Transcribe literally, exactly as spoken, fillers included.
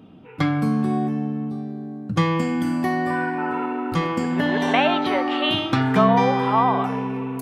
Major Keys go hard.